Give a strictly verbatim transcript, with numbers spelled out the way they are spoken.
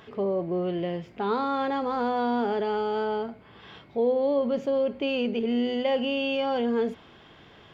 खो गुलस्तान हमारा, खूबसूरती दिल लगी और हंस